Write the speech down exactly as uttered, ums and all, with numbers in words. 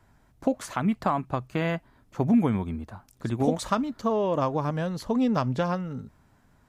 폭 사 미터 안팎의 좁은 골목입니다. 그리고 폭 사 미터라고 하면 성인 남자 한